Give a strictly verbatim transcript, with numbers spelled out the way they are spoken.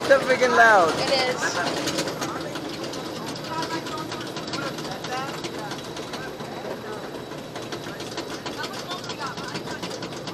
So freaking loud. It is.